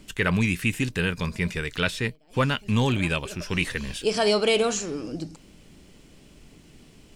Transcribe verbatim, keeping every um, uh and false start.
que era muy difícil tener conciencia de clase, Juana no olvidaba sus orígenes. Hija de obreros